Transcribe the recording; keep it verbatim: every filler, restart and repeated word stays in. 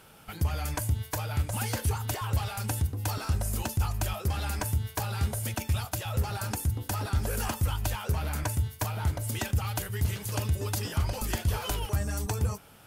And balance, balance. Why you drop, y'all? Balance, balance. Don't stop, y'all. Balance, balance. Make it clap, y'all. Balance, balance. Do not flap, y'all. Balance, balance. Me attack every Kingston, Ochi, and Mobile, y'all. Wine and go down.